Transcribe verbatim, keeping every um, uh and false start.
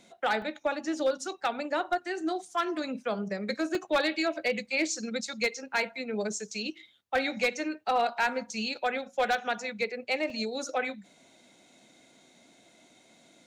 private colleges also coming up, but there's no funding from them because the quality of education which you get in I P University or you get in uh, Amity or you, for that matter, you get in N L Us or you